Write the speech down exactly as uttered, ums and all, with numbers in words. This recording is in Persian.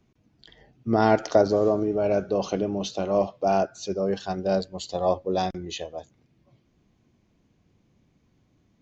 مرد غذا را میبرد داخل مستراح، بعد صدای خنده از مستراح بلند میشود.